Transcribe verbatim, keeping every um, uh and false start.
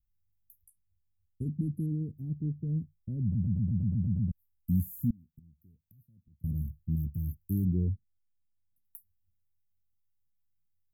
Okpokoro akwụkwọ ọba isii nke a họpụtara maka ịgụ.